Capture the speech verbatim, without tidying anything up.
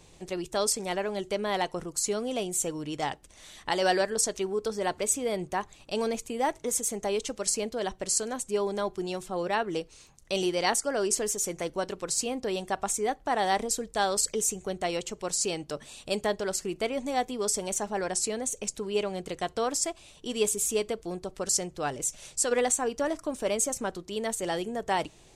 Entrevistados señalaron el tema de la corrupción y la inseguridad. Al evaluar los atributos de la presidenta, en honestidad el sesenta y ocho por ciento de las personas dio una opinión favorable, en liderazgo lo hizo el sesenta y cuatro por ciento y en capacidad para dar resultados el cincuenta y ocho por ciento. En tanto, los criterios negativos en esas valoraciones estuvieron entre catorce y diecisiete puntos porcentuales. Sobre las habituales conferencias matutinas de la dignataria,